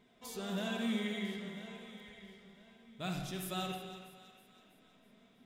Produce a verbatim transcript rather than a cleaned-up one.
سحری بهچه فرق